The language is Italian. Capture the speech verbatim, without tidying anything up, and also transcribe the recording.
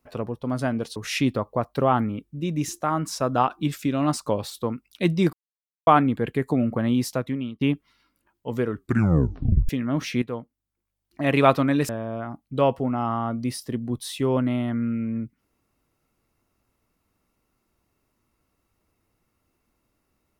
da Paul Thomas Anderson, uscito a quattro anni di distanza da Il filo nascosto, e dico anni perché comunque negli Stati Uniti, ovvero il primo film è uscito, è arrivato nelle eh, dopo una distribuzione mh,